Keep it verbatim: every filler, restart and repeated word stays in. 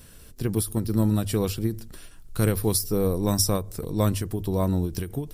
Trebuie să continuăm în același ritm care a fost lansat la începutul anului trecut.